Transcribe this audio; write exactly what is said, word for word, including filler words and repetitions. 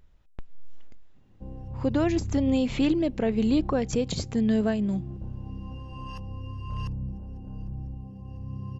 художественные фильмы про великую отечественную войну